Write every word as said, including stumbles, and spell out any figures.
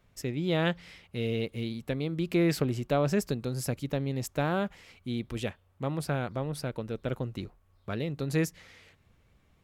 ese día eh, eh, y también vi que solicitabas esto, entonces aquí también está y pues ya, vamos a, vamos a contratar contigo, ¿vale? Entonces